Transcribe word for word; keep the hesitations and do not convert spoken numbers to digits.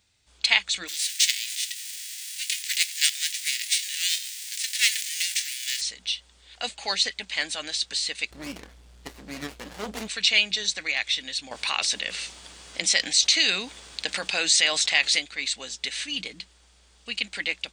Tax rules. Of course, it depends on the specific reader. If the reader's been hoping for changes, the reaction is more positive. In sentence two, the proposed sales tax increase was defeated. We can predict a